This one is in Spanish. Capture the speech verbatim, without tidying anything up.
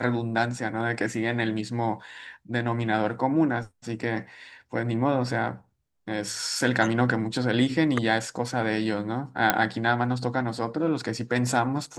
redundancia, ¿no? De que siguen el mismo denominador común, así que pues ni modo, o sea, es el camino que muchos eligen y ya es cosa de ellos, ¿no? A- aquí nada más nos toca a nosotros, los que sí pensamos,